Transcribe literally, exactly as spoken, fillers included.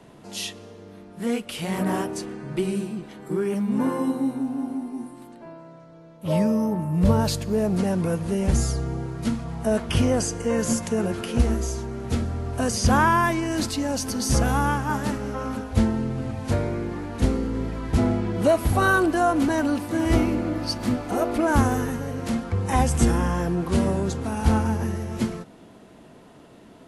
They cannot be removed. You must remember this: a kiss is still a kiss, a sigh is just a sigh. The fundamental things apply as time goes by.